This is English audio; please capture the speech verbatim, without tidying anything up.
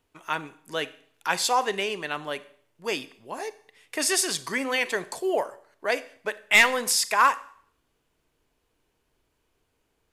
I'm like, I saw the name and I'm like, wait, what? Because this is Green Lantern Corps, right? But Alan Scott